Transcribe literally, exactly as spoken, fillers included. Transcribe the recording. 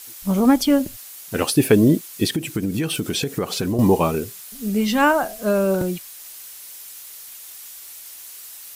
Bonjour Mathieu. Alors Stéphanie, est-ce que tu peux nous dire ce que c'est que le harcèlement moral ? Déjà, euh,